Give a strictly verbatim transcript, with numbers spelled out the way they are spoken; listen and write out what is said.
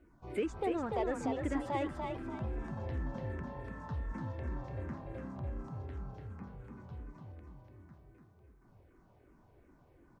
ぜひともお楽しみください。